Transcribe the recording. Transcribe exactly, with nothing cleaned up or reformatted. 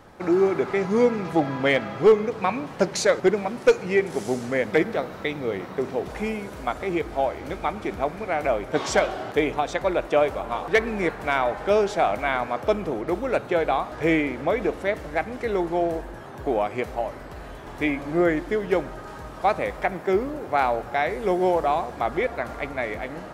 Đưa được cái hương vùng miền, hương nước mắm thực sự, hương nước mắm tự nhiên của vùng miền đến cho cái người tiêu thụ. Khi mà cái hiệp hội nước mắm truyền thống ra đời thực sự thì họ sẽ có luật chơi của họ. Doanh nghiệp nào, cơ sở nào mà tuân thủ đúng cái luật chơi đó thì mới được phép gắn cái logo của hiệp hội. Thì người tiêu dùng có thể căn cứ vào cái logo đó mà biết rằng anh này anh